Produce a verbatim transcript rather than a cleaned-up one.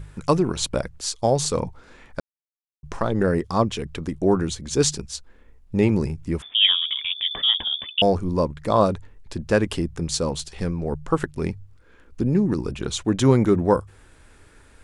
In other respects, also, as the primary object of the order's existence, namely the all who loved God to dedicate themselves to Him more perfectly, the new religious were doing good work.